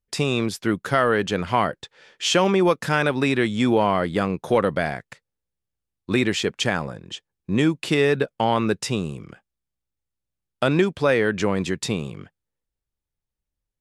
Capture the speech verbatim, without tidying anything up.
teams through courage and heart. Show me what kind of leader you are, young quarterback. Leadership challenge. New kid on the team. A new player joins your team.